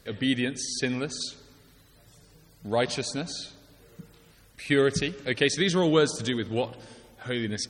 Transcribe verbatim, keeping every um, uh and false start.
obedience, sinless, righteousness, purity. Okay, so these are all words to do with what holiness